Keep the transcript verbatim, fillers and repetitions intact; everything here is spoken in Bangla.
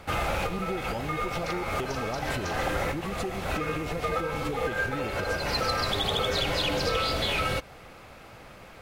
পূর্বে বঙ্গোপসাগর এবং রাজ্য পুদুচেরি কেন্দ্রশাসিত অঞ্চলকে ঘিরে রেখেছে।